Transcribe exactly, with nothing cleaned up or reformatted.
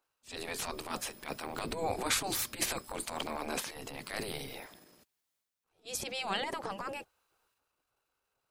В тысяча девятьсот двадцать пятом году вошел в список культурного наследия Кореи. 이십이 원래도 관광객